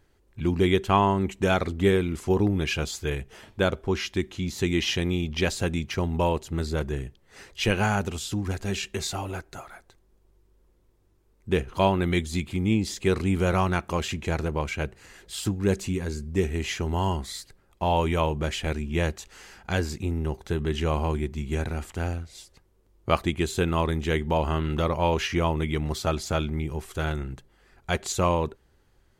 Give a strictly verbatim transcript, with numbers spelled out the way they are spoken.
لوله تانک در گل فرو نشسته، در پشت کیسه شنی جسدی چنبات مزده. چقدر صورتش اصالت دارد. دهقان مکزیکی نیست که ریورا نقاشی کرده باشد، صورتی از ده شماست. آیا بشریت از این نقطه به جاهای دیگر رفته است؟ وقتی که سه نارنجک با هم در آشیانه مسلسل می افتند، اجساد